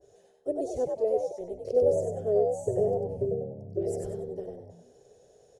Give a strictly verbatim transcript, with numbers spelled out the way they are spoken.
Und ich habe gleich einen Kloß im Hals. Äh, was kommt dann?